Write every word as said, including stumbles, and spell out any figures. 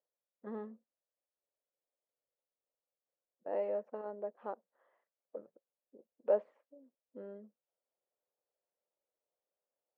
اهم. أيوه صح عندك حق. بس إمم.